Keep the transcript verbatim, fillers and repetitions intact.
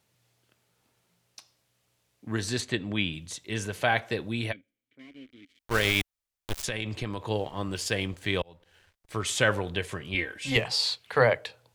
resistant weeds is the fact that we have sprayed the same chemical on the same field for several different years. Yes, correct.